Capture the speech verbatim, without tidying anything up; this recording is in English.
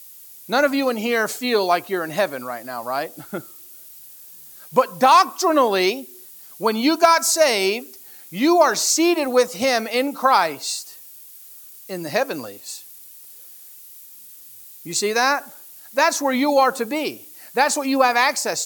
None of you in here feel like you're in heaven right now, right? But doctrinally, when you got saved, you are seated with Him in Christ in the heavenlies. You see that? That's where you are to be. That's what you have access